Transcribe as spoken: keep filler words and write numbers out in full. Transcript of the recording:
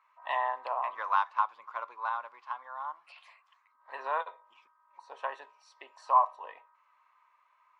And, um... And your laptop is incredibly loud every time you're on? Is it? So I should speak softly.